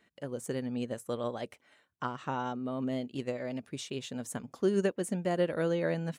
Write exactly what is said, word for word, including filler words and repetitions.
elicited in me this little like aha moment, either an appreciation of some clue that was embedded earlier in the